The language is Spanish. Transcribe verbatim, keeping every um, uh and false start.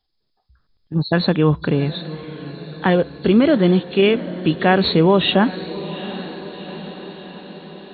La salsa que vos crees. Al, primero tenés que picar cebolla.